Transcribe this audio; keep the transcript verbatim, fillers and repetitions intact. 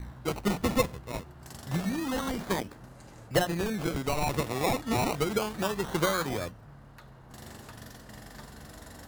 Just be specific. Do you really think that an injury that as of right now they don't know the severity of?